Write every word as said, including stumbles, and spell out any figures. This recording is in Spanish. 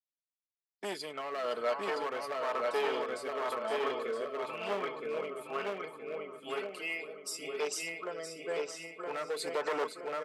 Sí, sí, no, la verdad que por esa parte, por ese personaje, ese personaje que muy fuerte, muy fuerte, que sí es simplemente una cosita que lo, una